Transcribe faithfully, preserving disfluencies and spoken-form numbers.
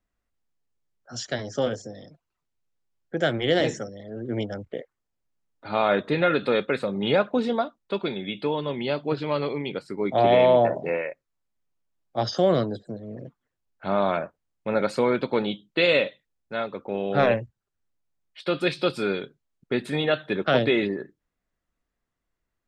確かにそうですね。普段見れないですで、よね、海なんて。はい。ってなると、やっぱりその宮古島、特に離島の宮古島の海がすごい綺麗みたいあで、あ、あ、そうなんですね。はい。もうなんかそういうとこに行って、なんかこう、はい、一つ一つ別になってるコはい、テージ